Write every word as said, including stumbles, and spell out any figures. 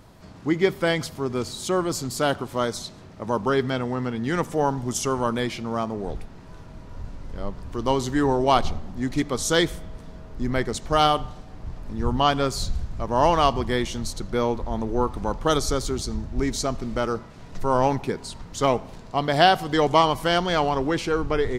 We give thanks for the service and sacrifice of our brave men and women in uniform who serve our nation around the world. You know, for those of you who are watching, you keep us safe, you make us proud, and you remind us of our own obligations to build on the work of our predecessors and leave something better for our own kids. So, on behalf of the Obama family, I want to wish everybody a